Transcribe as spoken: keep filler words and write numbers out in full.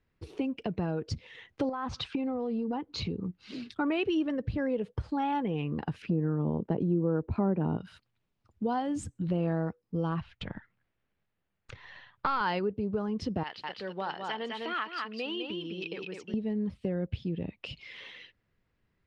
think about the last funeral you went to, or maybe even the period of planning a funeral that you were a part of. Was there laughter? I would be willing to bet that there was, and in, and in fact, fact maybe, maybe it was even therapeutic.